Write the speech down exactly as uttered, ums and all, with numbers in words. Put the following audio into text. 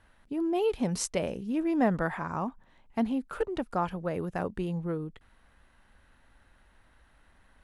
You made him stay, you remember how, and he couldn't have got away without being rude.